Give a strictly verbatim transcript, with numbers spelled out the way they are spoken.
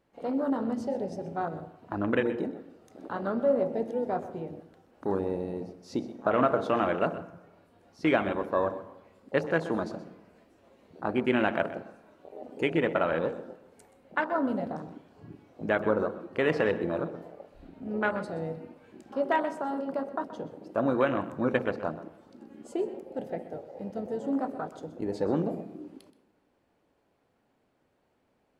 Tengo una mesa reservada. ¿A nombre de quién? A nombre de Pedro García. Pues sí, para una persona, ¿verdad? Sígame, por favor. Esta es su mesa. Aquí tiene la carta. ¿Qué quiere para beber? Agua mineral. De acuerdo. Quédese de primero. Vamos a ver. ¿Qué tal está el gazpacho? Está muy bueno, muy refrescante. Sí, perfecto. Entonces un gazpacho. ¿Y de segundo?